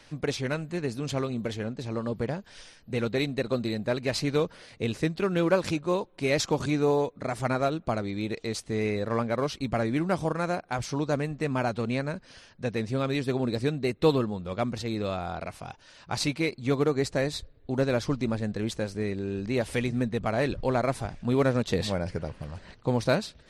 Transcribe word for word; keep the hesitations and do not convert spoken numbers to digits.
impresionante, desde un salón impresionante, Salón Ópera, del Hotel Intercontinental, que ha sido el centro neurálgico que ha escogido Rafa Nadal para vivir este Roland Garros y para vivir una jornada absolutamente maratoniana de atención a medios de comunicación de todo el mundo que han perseguido a Rafa. Así que yo creo que esta es una de las últimas entrevistas del día, felizmente para él. Hola Rafa, muy buenas noches. Buenas, ¿qué tal, Juanma? ¿Cómo estás?